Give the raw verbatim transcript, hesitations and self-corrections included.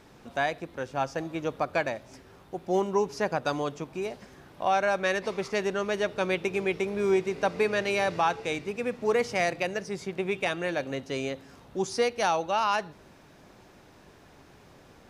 बताया कि प्रशासन की जो पकड़ है वो पूर्ण रूप से ख़त्म हो चुकी है। और मैंने तो पिछले दिनों में जब कमेटी की मीटिंग भी हुई थी तब भी मैंने यह बात कही थी कि भी पूरे शहर के अंदर सीसीटीवी कैमरे लगने चाहिए। उससे क्या होगा, आज